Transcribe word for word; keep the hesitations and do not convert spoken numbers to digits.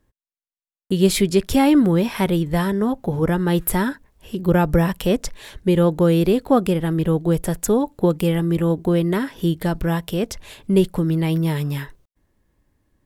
Gĩcunjĩ kĩa ĩmwe harĩ ithano kũhũra maita hingũra bracket mĩrongo ĩrĩ kuongerera mĩrongo ĩtatũ kuongerera mĩrongo ĩna hinga bracket nĩ ikũmi na inyanya.